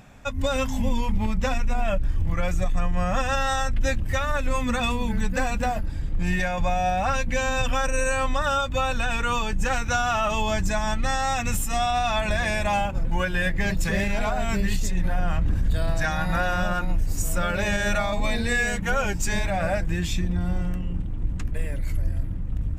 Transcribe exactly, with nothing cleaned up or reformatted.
په خوب دادا ورځ حماد کالو مرو دادا یواګ غرما بلرو جدا و جانان سړیرا ولګ چیرا دشنا جانان سړیرا ولګ چیرا دشنا ډیر